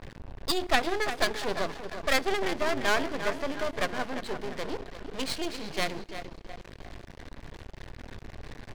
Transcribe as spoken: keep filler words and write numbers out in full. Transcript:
ఈ కరోనా సంక్షోభం ప్రజల మీద నాలుగు దశలుగా ప్రభావం చూపిందని విశ్లేషించారు.